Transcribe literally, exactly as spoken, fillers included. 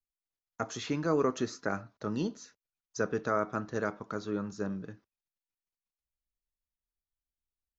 A przysięga uroczysta, to nic? Zapytała pantera, pokazując zęby.